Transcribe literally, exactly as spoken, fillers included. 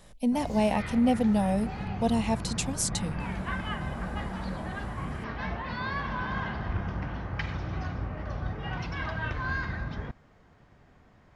In that way, I can never know what I have to trust to.